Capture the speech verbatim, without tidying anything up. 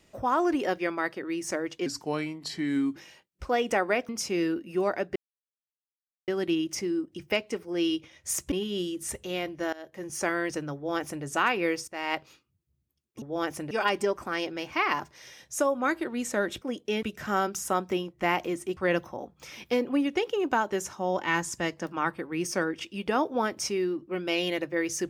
quality of your market research is going to play direct into your ability to effectively speak needs and the concerns and the wants and desires that wants and your ideal client may have. So market research it becomes something that is critical. And when you're thinking about this whole aspect of market research, you don't want to remain at a very super